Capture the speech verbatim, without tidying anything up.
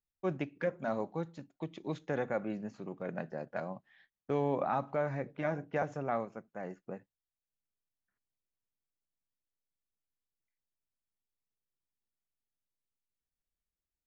कोई दिक्कत ना हो, कुछ कुछ उस तरह का बिजनेस शुरू करना चाहता हूँ। तो आपका है क्या, क्या सलाह हो सकता है इस पर?